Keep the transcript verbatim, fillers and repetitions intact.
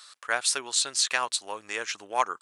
Perhaps they will send scouts along the edge of the water.